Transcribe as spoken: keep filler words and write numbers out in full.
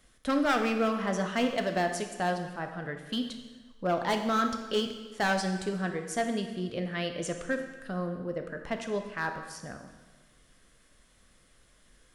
Tongariro has a height of about six thousand five hundred feet, while Egmont, eight thousand two hundred seventy feet in height, is a perfect cone with a perpetual cap of snow.